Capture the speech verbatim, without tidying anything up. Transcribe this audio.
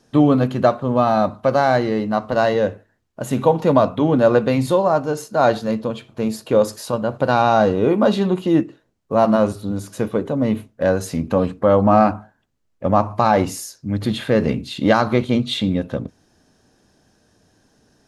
Duna que dá para uma praia, e na praia, assim, como tem uma duna, ela é bem isolada da cidade, né? Então, tipo, tem os quiosques só da praia. Eu imagino que lá nas dunas que você foi também era assim. Então, tipo, é uma, é uma paz muito diferente. E a água é quentinha também.